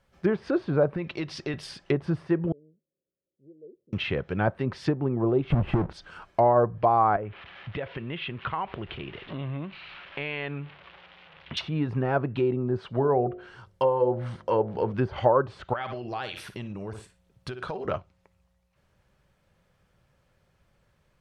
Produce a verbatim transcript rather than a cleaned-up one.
They're sisters. I think it's it's it's a sibling relationship, and I think sibling relationships are by definition complicated. Mm-hmm. And she is navigating this world of of of this hard scrabble life in North Dakota.